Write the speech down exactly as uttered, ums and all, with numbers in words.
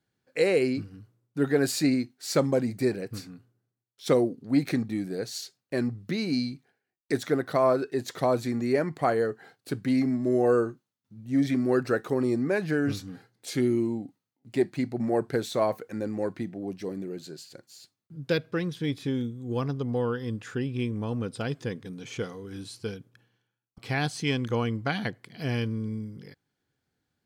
A, mm-hmm. they're going to see somebody did it, mm-hmm. so we can do this. And B, it's going to cause, it's causing the empire to be more, using more draconian measures mm-hmm. to get people more pissed off, and then more people will join the resistance. That brings me to one of the more intriguing moments, I think, in the show is that Cassian going back and